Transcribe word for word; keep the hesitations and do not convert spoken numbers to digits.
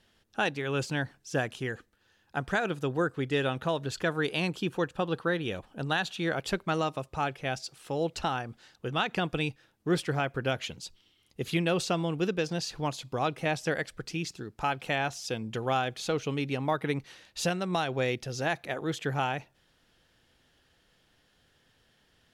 Hi, dear listener. Zach here. I'm proud of the work we did on Call of Discovery and Keyforge Public Radio, and last year I took my love of podcasts full-time with my company, Rooster High Productions. If you know someone with a business who wants to broadcast their expertise through podcasts and derived social media marketing, send them my way to Zach at Rooster High.